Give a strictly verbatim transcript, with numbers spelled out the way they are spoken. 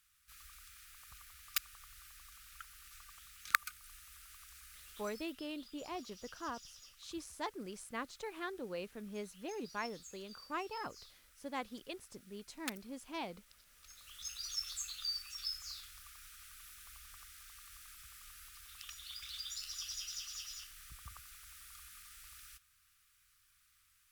Before they gained the edge of the copse, she suddenly snatched her hand away from his very violently and cried out, so that he instantly turned his head.